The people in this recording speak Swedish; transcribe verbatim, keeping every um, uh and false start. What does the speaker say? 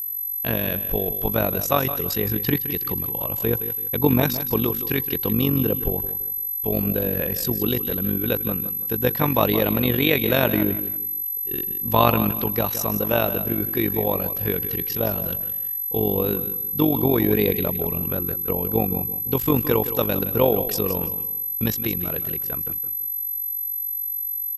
eh, på, på vädersajter och se hur trycket kommer att vara. För jag, jag går mest på lufttrycket och mindre på, på om det är soligt eller mulet. Men det, det kan variera, men i regel är det ju varmt och gassande väder brukar ju vara ett högtrycksväder. Och då går ju regelabborren väldigt bra igång. Och då funkar det ofta väldigt bra också då, med spinnare till exempel.